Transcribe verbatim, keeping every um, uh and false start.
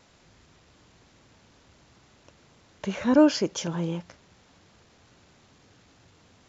ты хороший человек